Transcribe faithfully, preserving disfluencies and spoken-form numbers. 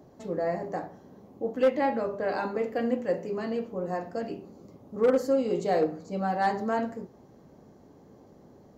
જોડાયા હતા। ઉપલેટા ડોક્ટર આંબેડકરની પ્રતિમાને ફૂલહાર કરી રોડ શો યોજાયો, જેમાં રાજમાર્ગ